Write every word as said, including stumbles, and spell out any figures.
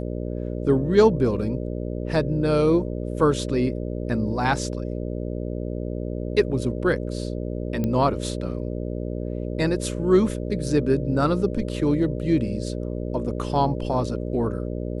The real building had no firstly and lastly. It was of bricks and not of stone, and its roof exhibited none of the peculiar beauties of the composite order.